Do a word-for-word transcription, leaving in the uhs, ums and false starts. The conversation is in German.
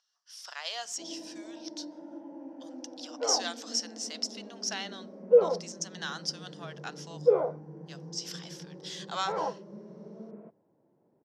freier sich fühlt. Und ja, es soll einfach so eine Selbstfindung sein und nach diesen Seminaren soll man halt einfach ja, sich frei fühlen. Aber